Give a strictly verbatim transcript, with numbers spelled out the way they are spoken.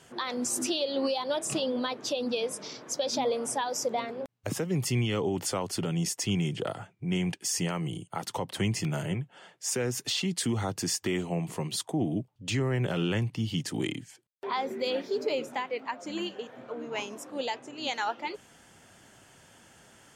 And still, we are not seeing much changes, especially in South Sudan. A seventeen-year-old South Sudanese teenager named Siami at COP twenty-nine says she too had to stay home from school during a lengthy heat wave. As the heat wave started, actually, it, we were in school, actually, in our country.